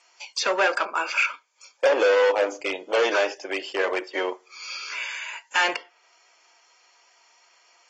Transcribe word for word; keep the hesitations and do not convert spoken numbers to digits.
So welcome, Alvaro. Hello, Hanski. Very nice to be here with you. And